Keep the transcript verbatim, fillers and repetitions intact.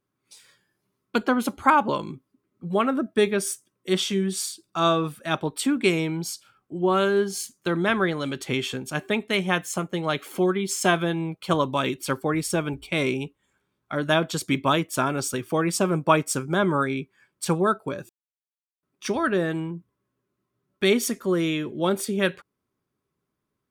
But there was a problem. One of the biggest issues of Apple two games was their memory limitations. I think they had something like forty-seven kilobytes or forty-seven K, or that would just be bytes, honestly, forty-seven bytes of memory to work with. Jordan, basically, once he had